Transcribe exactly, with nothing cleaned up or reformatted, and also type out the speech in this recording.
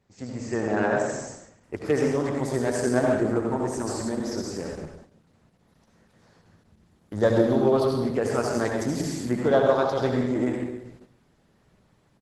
ici du C N R S, et président du Conseil national du développement des sciences humaines et sociales. Il y a de nombreuses publications à son actif. Les collaborateurs réguliers